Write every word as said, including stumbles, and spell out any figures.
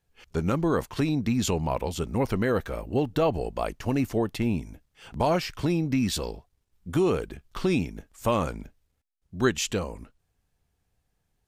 The number of clean diesel models in North America will double by twenty fourteen. Bosch Clean Diesel. Good, clean, fun. Bridgestone.